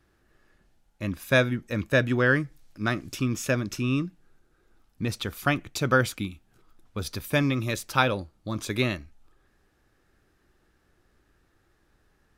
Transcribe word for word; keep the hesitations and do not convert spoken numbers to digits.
In, Feb- in February nineteen seventeen, Mister Frank Taberski was defending his title once again.